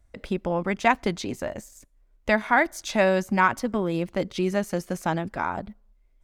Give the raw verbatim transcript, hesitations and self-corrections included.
people rejected Jesus. Their hearts chose not to believe that Jesus is the Son of God.